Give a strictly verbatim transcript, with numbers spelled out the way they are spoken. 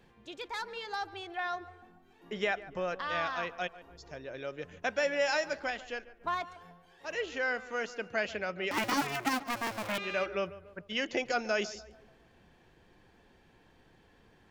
Did you tell me you love me in Rome? Yeah, but uh, ah. I, I always tell you I love you. Hey, baby, I have a question. What? What is your first impression of me? I know you don't love me, but do you think I'm nice?